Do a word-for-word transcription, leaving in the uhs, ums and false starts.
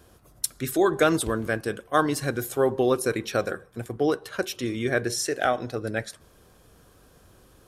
Before guns were invented, armies had to throw bullets at each other, and if a bullet touched you, you had to sit out until the next one.